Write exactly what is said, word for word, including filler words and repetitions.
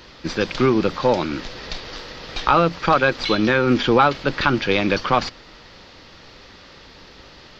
that grew the corn. Our products were known throughout the country and across